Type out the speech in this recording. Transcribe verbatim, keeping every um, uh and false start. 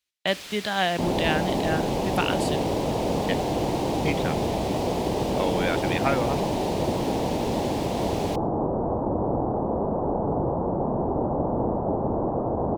at det, der er moderne, er bevarelse. Ja, helt klart. Og øh, altså, vi har jo haft